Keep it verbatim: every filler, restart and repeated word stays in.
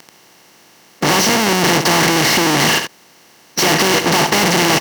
Va ser un retorn efímer, ja que va perdre la